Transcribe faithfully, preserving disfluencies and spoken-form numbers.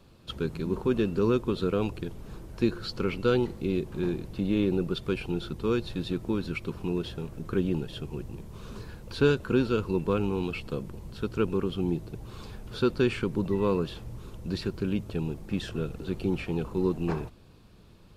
безпеки виходять далеко за рамки тих страждань і е, тієї небезпечної ситуації, з якою зіштовхнулася Україна сьогодні. Це криза глобального масштабу, це треба розуміти. Все те, що будувалось десятиліттями після закінчення Холодної